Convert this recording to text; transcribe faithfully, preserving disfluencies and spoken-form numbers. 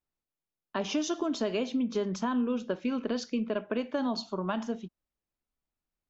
Això s'aconsegueix mitjançant l'ús de filtres que interpreten els formats de fitxers.